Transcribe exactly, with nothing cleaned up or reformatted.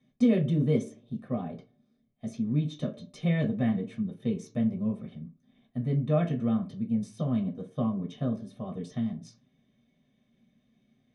"Dare do this!" he cried, as he reached up to tear the bandage from the face bending over him, and then darted round to begin sawing at the thong which held his father's hands.